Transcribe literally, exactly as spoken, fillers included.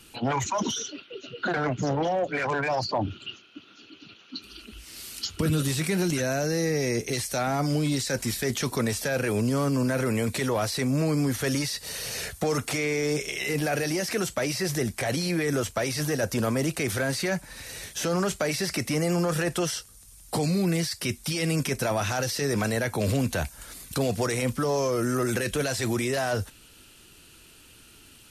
nos forces que nous pouvons les relever ensemble. Pues nos dice que en realidad eh, está muy satisfecho con esta reunión, una reunión que lo hace muy, muy feliz, porque eh, la realidad es que los países del Caribe, los países de Latinoamérica y Francia son unos países que tienen unos retos comunes que tienen que trabajarse de manera conjunta, como por ejemplo el reto de la seguridad,